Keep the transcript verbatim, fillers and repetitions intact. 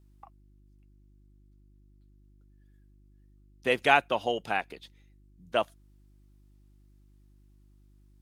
They've got the whole package. The